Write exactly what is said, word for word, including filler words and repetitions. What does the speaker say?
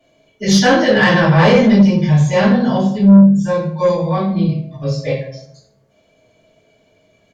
Es stand in einer Reihe mit den Kasernen auf dem Sagorodni-Prospekt.